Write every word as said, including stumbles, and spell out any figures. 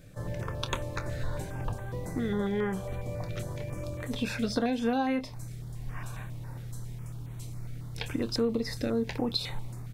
Видишь, раздражает. Придется выбрать второй путь.